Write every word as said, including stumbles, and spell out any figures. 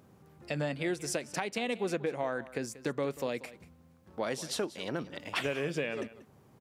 And then here's the second. Titanic was a bit hard because they're both like... Why is it so anime? That is anime.